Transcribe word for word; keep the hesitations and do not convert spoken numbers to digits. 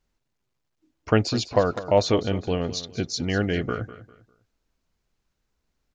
Princes Park also influenced its near neighbour.